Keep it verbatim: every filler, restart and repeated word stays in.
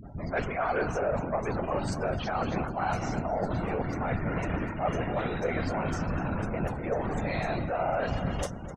Let's be honest, uh, probably the most uh, challenging class in all the fields, in my opinion. Probably one of the biggest ones in the field. And uh,